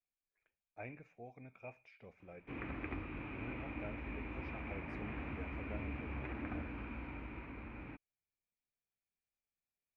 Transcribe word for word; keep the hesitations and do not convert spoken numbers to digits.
Eingefrorene Kraftstoffleitungen dienen auch dank elektrischer Heizung in der Vergangenheit.